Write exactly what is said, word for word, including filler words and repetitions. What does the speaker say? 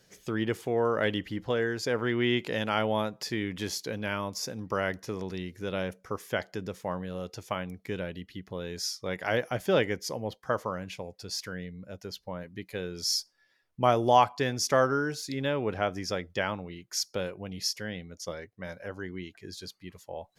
three to four I D P players every week, and I want to just announce and brag to the league that I've perfected the formula to find good I D P plays. Like I, I feel like it's almost preferential to stream at this point because my locked in starters, you know, would have these like down weeks, but when you stream, it's like, man, every week is just beautiful.